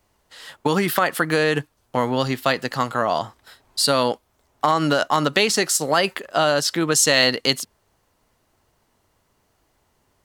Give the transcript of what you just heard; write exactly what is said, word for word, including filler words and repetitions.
Will he fight for good, or will he fight to conquer all? So on the on the basics, like uh, Scuba said, it's